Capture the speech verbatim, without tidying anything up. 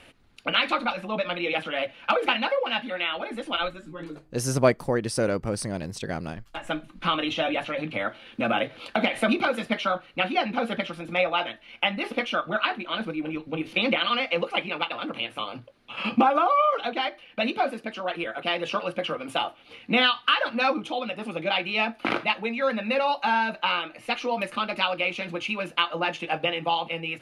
And I talked about this a little bit in my video yesterday. Oh, he's got another one up here now. What is this one? Oh, this is where he was. This is about Corey DeSoto posting on Instagram now. Some comedy show yesterday. Who'd care? Nobody. Okay, so he posted this picture. Now, he hadn't posted a picture since May eleventh. And this picture, where I have to be honest with you, when you when you stand down on it, it looks like he don't got no underpants on. My Lord! Okay? But he posted this picture right here, okay? The shirtless picture of himself. Now, I don't know who told him that this was a good idea, that when you're in the middle of um, sexual misconduct allegations, which he was out, alleged to have been involved in these